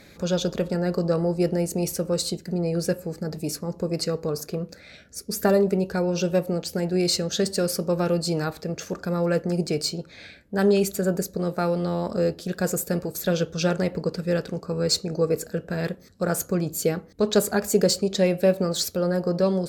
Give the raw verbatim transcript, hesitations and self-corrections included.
pożarze drewnianego domu w jednej z miejscowości w gminie Józefów nad Wisłą w powiecie opolskim. Z ustaleń wynikało, że wewnątrz znajduje się sześcioosobowa rodzina, w tym czwórka małoletnich dzieci. Na miejsce zadysponowano kilka zastępów straży pożarnej, pogotowie ratunkowe, śmigłowiec L P R oraz policję. Podczas akcji gaśniczej wewnątrz spalonego domu